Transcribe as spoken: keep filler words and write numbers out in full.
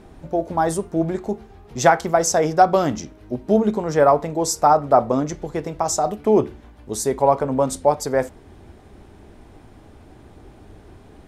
um pouco mais o público, já que vai sair da Band. O público, no geral, tem gostado da Band porque tem passado tudo. Você coloca no Band Esportes, você vê